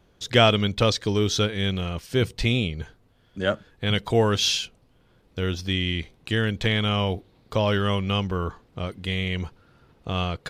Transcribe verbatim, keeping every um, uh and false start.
got him in Tuscaloosa in uh, fifteen. Yep. And, of course, there's the Garantano call your own number uh, game uh,